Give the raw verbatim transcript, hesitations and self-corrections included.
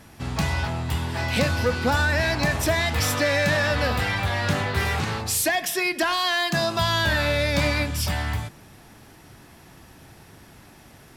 Hit reply and you're texting. Sexy dynamite.